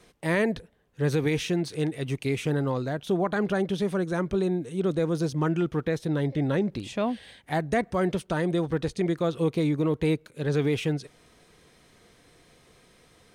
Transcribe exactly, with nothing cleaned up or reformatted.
and reservations in education and all that. So what I'm trying to say, for example, in, you know, there was this Mandal protest in nineteen ninety. Sure. At that point of time, they were protesting because, okay, you're going to take reservations